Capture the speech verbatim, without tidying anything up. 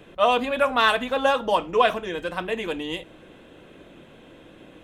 เออพี่ไม่ต้องมาแล้วพี่ก็เลิกบ่นด้วยคนอื่นอาจจะทำได้ดีกว่านี้